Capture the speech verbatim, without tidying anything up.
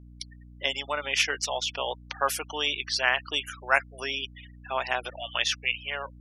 and you want to make sure it's all spelled perfectly, exactly, correctly, how I have it on my screen here,